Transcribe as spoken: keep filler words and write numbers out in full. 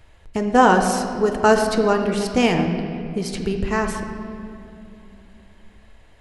And thus, with us to understand is to be passive.